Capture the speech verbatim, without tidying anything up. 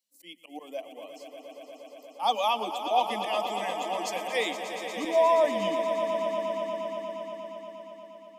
feet of where that was. I, I was walking down through there and the Lord said, hey, who are you?